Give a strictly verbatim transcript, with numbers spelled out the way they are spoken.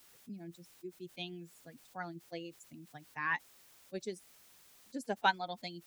you know, just goofy things like twirling plates, things like that, which is just a fun little thing you